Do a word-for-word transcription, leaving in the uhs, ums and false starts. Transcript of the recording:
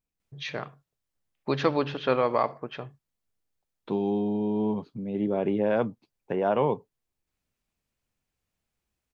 अच्छा, पूछो पूछो, चलो अब आप पूछो। तो मेरी बारी है अब। तैयार हो?